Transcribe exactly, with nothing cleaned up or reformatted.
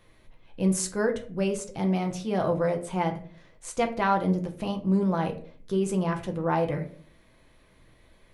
in skirt, waist, and mantilla over its head, stepped out into the faint moonlight, gazing after the rider.